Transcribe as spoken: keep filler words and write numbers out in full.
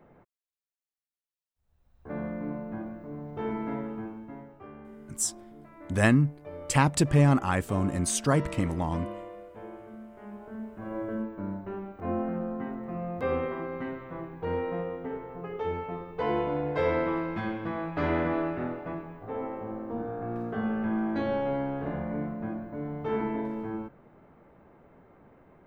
Then, Tap to Pay on iPhone and Stripe came along,